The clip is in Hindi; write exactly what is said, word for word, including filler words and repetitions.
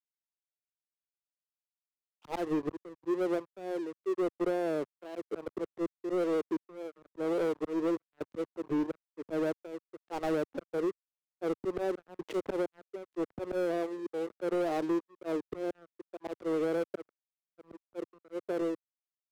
हाँ जी बिल्कुल फ्री में बनता है। लिट्टी को पूरा फ्राई मतलब तेल और रोटी में मतलब गोल गोल को घी में सेका जाता है, उसको छाना जाता है करीब। और उसके बाद हम चोखा बनाते हैं। चोखा में हम बहुत सारे आलू भी डालते हैं, टमाटर वगैरह सब मिक्स करके बहुत सारे